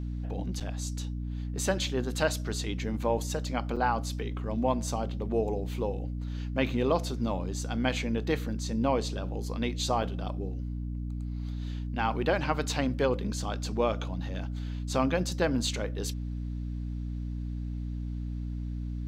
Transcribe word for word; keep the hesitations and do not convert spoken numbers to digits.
airborne test. Essentially, the test procedure involves setting up a loudspeaker on one side of the wall or floor, making a lot of noise and measuring the difference in noise levels on each side of that wall. Now, we don't have a tame building site to work on here, so I'm going to demonstrate this